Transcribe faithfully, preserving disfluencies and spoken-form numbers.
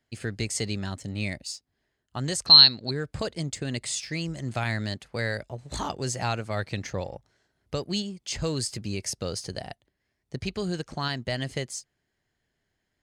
for big city mountaineers. On this climb, we were put into an extreme environment where a lot was out of our control, but we chose to be exposed to that. The people who the climb benefits